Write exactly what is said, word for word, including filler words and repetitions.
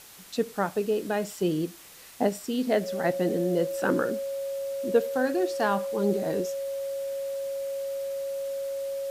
to propagate by seed as seed heads ripen in midsummer. The further south one goes,